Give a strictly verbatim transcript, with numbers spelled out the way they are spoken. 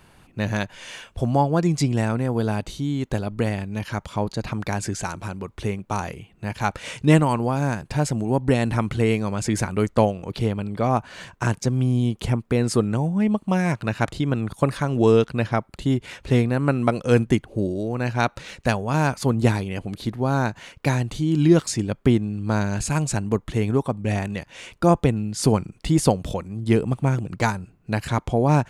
นะฮะผมมองว่าจริงๆแล้วเนี่ยเวลาที่แต่ละแบรนด์นะครับเขาจะทำการสื่อสารผ่านบทเพลงไปนะครับแน่นอนว่าถ้าสมมุติว่าแบรนด์ทำเพลงออกมาสื่อสารโดยตรงโอเคมันก็อาจจะมีแคมเปญส่วนน้อยมากๆนะครับที่มันค่อนข้างเวิร์กนะครับที่เพลงนั้นมันบังเอิญติดหูนะครับแต่ว่าส่วนใหญ่เนี่ยผมคิดว่าการที่เลือกศิลปินมาสร้างสรรค์บทเพลงร่วมกับแบรนด์เนี่ยก็เป็นส่วนที่ส่งผลเยอะมากๆเหมือนกันนะครับเพราะว่า